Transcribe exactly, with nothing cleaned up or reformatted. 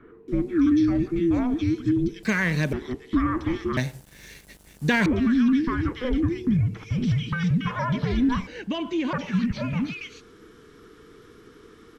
Daar hebben wij. Daar. Want die had...